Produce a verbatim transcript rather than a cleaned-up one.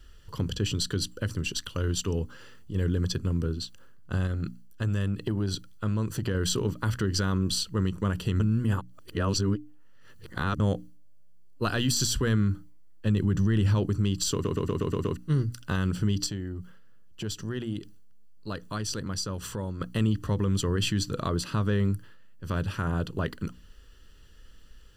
competitions because everything was just closed or, you know, limited numbers. Um, and then it was a month ago, sort of after exams, when we when I came in, not like I used to swim, and it would really help with me to sort of, mm. and for me to just really like isolate myself from any problems or issues that I was having. If I'd had like an